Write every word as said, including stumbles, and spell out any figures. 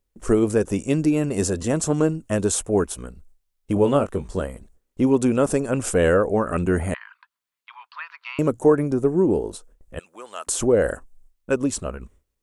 Prove that the Indian is a gentleman and a sportsman. He will not complain. He will do nothing unfair or underhand. He will play the game according to the rules and will not swear, at least not in